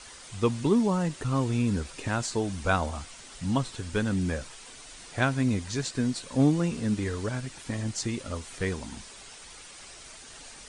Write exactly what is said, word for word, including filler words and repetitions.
The blue-eyed Colleen of Castle Bala must have been a myth, having existence only in the erratic fancy of Phelim.